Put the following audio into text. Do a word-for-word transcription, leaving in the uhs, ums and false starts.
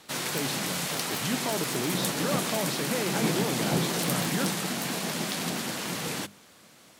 If you call the police, you're not calling to say, hey, how you doing, guys? You're